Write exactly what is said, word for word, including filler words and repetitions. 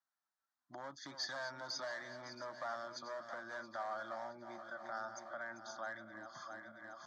Both fixed and sliding window panels were present along with the transparent sliding roof.